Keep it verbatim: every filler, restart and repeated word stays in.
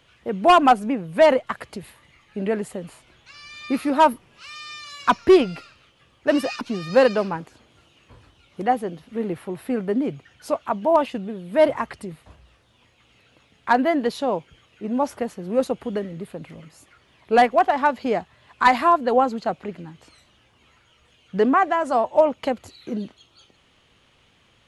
A boar must be very active in real sense. If you have a pig, let me say, he's very dormant. He doesn't really fulfill the need. So a boar should be very active. And then the show, in most cases, we also put them in different rooms. Like what I have here, I have the ones which are pregnant. The mothers are all kept in